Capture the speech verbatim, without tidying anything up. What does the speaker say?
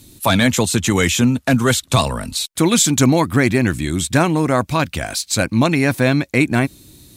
financial situation, and risk tolerance. To listen to more great interviews, download our podcasts at Money F M eight ninety.